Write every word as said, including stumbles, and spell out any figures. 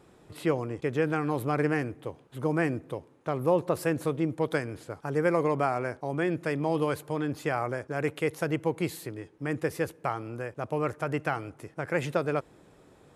che generano smarrimento, sgomento, talvolta senso di impotenza. A livello globale aumenta in modo esponenziale la ricchezza di pochissimi, mentre si espande la povertà di tanti. La crescita della